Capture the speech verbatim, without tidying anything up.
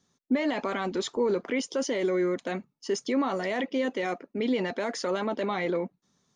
Meeleparandus kuulub kristlase elu juurde, sest Jumala järgija teab, milline peaks olema tema elu.